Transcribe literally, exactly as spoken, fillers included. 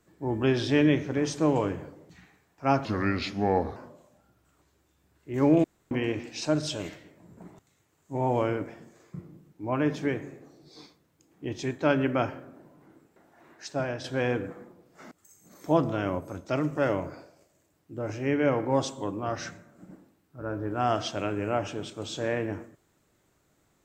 U blizini Hristovoj pratili smo i umom i srcem u ovoj molitvi i čitanjima šta je sve podneo, pretrpeo, doživeo Gospod naš radi nas, radi našeg spasenja.